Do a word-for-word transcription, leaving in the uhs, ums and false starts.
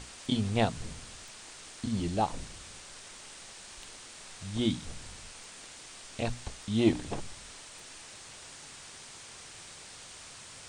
ingen, ila, J, ett hjul.